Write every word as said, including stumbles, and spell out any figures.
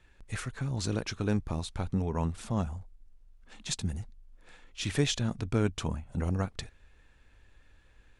if Raquel's electrical impulse pattern were on file. Just a minute. She fished out the bird toy and unwrapped it.